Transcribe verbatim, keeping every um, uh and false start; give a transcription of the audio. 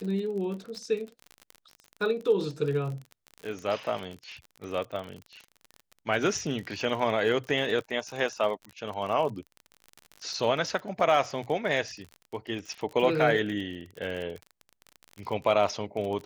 e o outro sendo talentoso, tá ligado? Exatamente, exatamente. Mas assim, o Cristiano Ronaldo, eu tenho, eu tenho essa ressalva com o Cristiano Ronaldo só nessa comparação com o Messi, porque se for colocar uhum. ele é, em comparação com outro